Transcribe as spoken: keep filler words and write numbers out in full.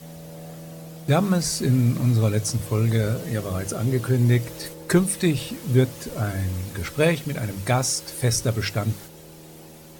Wir haben es in unserer letzten Folge ja bereits angekündigt. Künftig wird ein Gespräch mit einem Gast fester Bestandteil